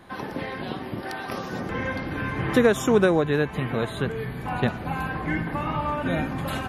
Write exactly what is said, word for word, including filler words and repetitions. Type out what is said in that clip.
这个竖的我觉得挺合适，这样。对。